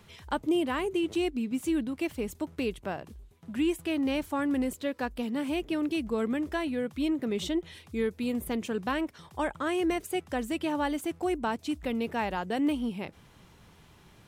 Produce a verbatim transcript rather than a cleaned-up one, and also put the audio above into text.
अपनी राय दीजिए बीबीसी उर्दू के फेसबुक पेज पर। ग्रीस के नए फॉरेन मिनिस्टर का कहना है कि उनकी गवर्नमेंट का European commission, European central bank और आई एम एफ से कर्जे के हवाले से कोई बातचीत करने का इरादा नहीं है।